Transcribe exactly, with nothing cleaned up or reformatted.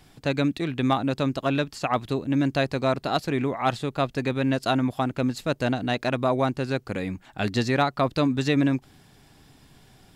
ተገምጢል ድማ ነቶም ተቀለብቲ ሰዓብቱ ንምንታይ ተጋሩ ተኣስሪሉ ዓርሱ ካብ ተገበን ነፃ ንምዃን ከም ዝፈተነ ናይ ቀረባ እዋን ተዘክረ እዩ። አልጀዚራ ካብቶም ብዘይ ምንም